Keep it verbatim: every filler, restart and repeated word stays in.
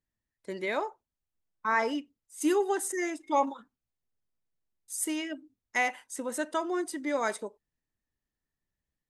entendeu? Aí, se você toma, se, é, se você toma um antibiótico